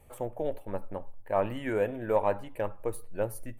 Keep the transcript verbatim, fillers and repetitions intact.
sont contre maintenant, car l'I E N leur a dit qu'un poste d'instituteur